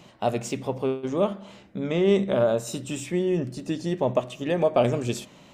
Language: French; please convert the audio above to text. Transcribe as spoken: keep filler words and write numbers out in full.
avec ses propres joueurs. Mais euh, si tu suis une petite équipe en particulier, moi par exemple, j'ai